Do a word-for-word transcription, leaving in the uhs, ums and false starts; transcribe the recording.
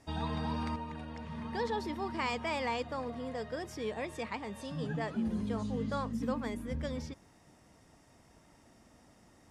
歌手许富凯带来动听的歌曲，而且还很亲民的与民众互动，许多粉丝更是